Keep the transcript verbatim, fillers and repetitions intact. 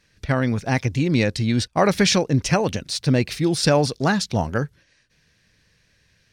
pairing with academia to use artificial intelligence to make fuel cells last longer,